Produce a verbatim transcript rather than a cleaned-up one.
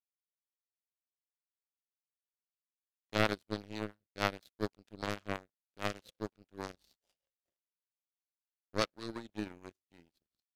God has been here. God has spoken to my heart. God has spoken to us. What will we do with Jesus?